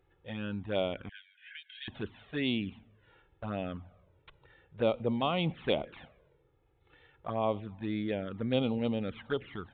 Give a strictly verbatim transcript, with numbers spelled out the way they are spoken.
and uh, to see um, the the mindset of the uh, the men and women of Scripture